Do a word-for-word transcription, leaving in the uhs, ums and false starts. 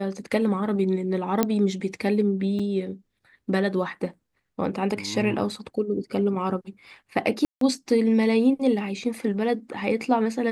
تتكلم عربي، لأن العربي مش بيتكلم بيه بلد واحدة. هو انت عندك الشرق مم. الأوسط كله بيتكلم عربي، فأكيد وسط الملايين اللي عايشين في البلد هيطلع مثلا